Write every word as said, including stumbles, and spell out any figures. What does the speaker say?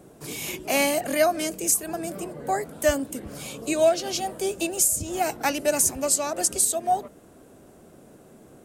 é realmente extremamente importante. E hoje a gente inicia a liberação das obras que somam